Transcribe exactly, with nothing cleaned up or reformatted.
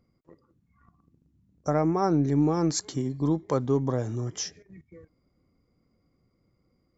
роман лиманский группа добрая ночь